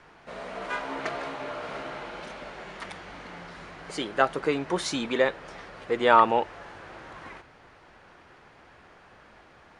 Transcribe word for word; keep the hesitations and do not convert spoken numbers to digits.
Sì, dato che è impossibile, vediamo.